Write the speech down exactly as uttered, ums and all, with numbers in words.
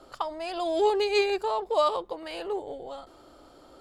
เขาไม่รู้นี่ครอบครัวเขาก็ไม่รู้อะ